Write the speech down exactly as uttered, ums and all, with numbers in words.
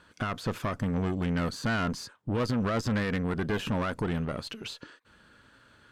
abso-fucking-lutely no sense wasn't resonating with additional equity investors.